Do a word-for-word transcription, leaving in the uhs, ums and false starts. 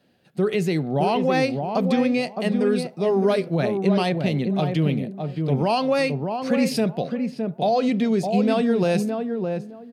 There is a wrong way of doing it, and there's the right way, in my opinion, of doing it. The wrong way, pretty simple. All you do is email your list,